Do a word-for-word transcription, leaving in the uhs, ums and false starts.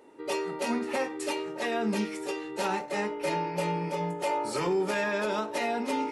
Und hätte er nicht drei Ecken, so wär er nie